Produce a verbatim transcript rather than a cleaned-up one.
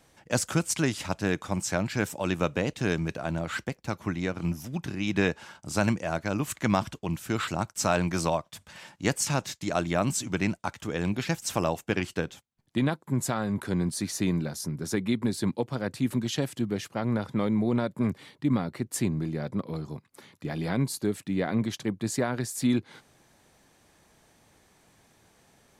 Erst kürzlich hatte Konzernchef Oliver Bäte mit einer spektakulären Wutrede seinem Ärger Luft gemacht und für Schlagzeilen gesorgt. Jetzt hat die Allianz über den aktuellen Geschäftsverlauf berichtet. Die nackten Zahlen können sich sehen lassen. Das Ergebnis im operativen Geschäft übersprang nach neun Monaten die Marke zehn Milliarden Euro. Die Allianz dürfte ihr angestrebtes Jahresziel